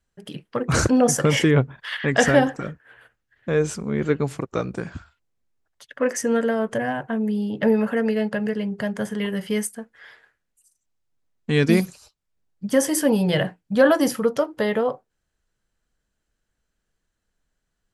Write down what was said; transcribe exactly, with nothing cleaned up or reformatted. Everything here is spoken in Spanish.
aquí, porque no sé. Contigo, Ajá, exacto. Es muy reconfortante. porque si no la otra, a mi, a mi mejor amiga en cambio le encanta salir de fiesta. ¿Y a ti? Y yo soy su niñera. Yo lo disfruto, pero